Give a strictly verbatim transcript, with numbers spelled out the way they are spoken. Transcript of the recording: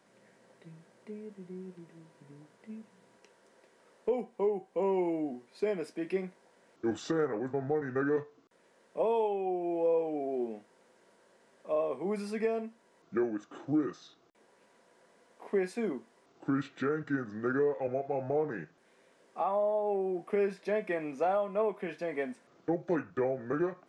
Ho, ho, ho! Santa speaking. Yo, Santa, where's my money, nigga? Oh, oh. Uh, who is this again? Yo, it's Chris. Chris who? Chris Jenkins, nigga. I want my money. Oh, Chris Jenkins. I don't know Chris Jenkins. Don't play dumb, nigga.